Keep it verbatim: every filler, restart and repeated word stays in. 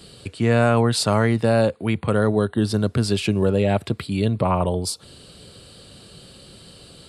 Like, yeah, we're sorry that we put our workers in a position where they have to pee in bottles.